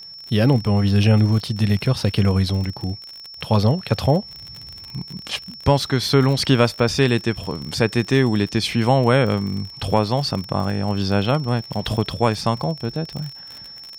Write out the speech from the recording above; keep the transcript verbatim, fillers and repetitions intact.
Yann, on peut envisager un nouveau titre des Lakers à quel horizon du coup ? trois ans ? quatre ans ? Je pense que selon ce qui va se passer l'été pro- cet été ou l'été suivant, ouais, euh, trois ans, ça me paraît envisageable. Ouais. Entre trois et cinq ans peut-être. Ouais.